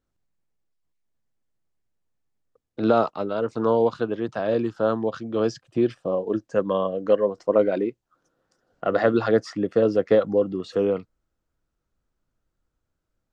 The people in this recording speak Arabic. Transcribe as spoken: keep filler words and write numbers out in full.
لا انا عارف ان هو واخد ريت عالي، فاهم، واخد جوائز كتير، فقلت ما اجرب اتفرج عليه. انا بحب الحاجات اللي فيها ذكاء برضه وسيريال.